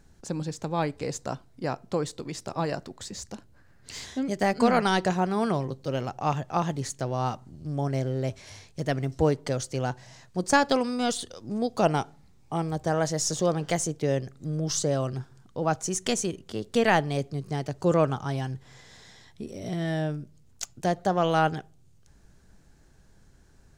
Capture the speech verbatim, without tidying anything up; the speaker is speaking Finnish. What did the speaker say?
semmoisista vaikeista ja toistuvista ajatuksista. Ja tämä korona-aikahan on ollut todella ahdistavaa monelle ja tämmöinen poikkeustila. Mutta sä oot ollut myös mukana, Anna, tällaisessa Suomen käsityön museon, ovat siis kesi, keränneet nyt näitä korona-ajan, äh, tai tavallaan